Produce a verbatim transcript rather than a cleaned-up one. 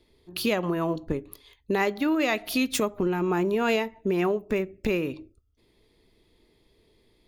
mkia mweupe na juu ya kichwa kuna manyoya meupe pe.